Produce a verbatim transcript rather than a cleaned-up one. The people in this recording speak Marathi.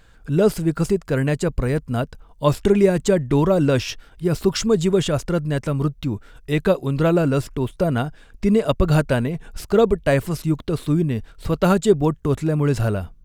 लस विकसित करण्याच्या प्रयत्नात ऑस्ट्रेलियाच्या डोरा लश या सूक्ष्मजीवशास्त्रज्ञाचा मृत्यू एका उंदराला लस टोचताना तिने अपघाताने स्क्रब टायफसयुक्त सुईने स्वतःचे बोट टोचल्यामुळे झाला.